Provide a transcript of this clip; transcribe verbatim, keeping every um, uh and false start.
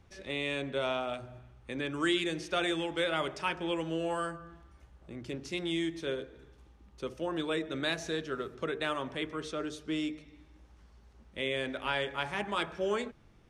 and uh, and then read and study a little bit. I would type a little more and continue to to formulate the message or to put it down on paper, so to speak. And I, I had my point,